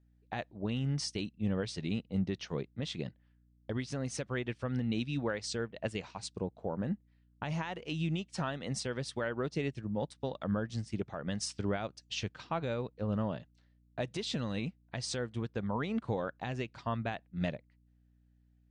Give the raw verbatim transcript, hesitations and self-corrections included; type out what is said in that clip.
at Wayne State University in Detroit, Michigan. I recently separated from the Navy, where I served as a hospital corpsman. I had a unique time in service where I rotated through multiple emergency departments throughout Chicago, Illinois. Additionally, I served with the Marine Corps as a combat medic.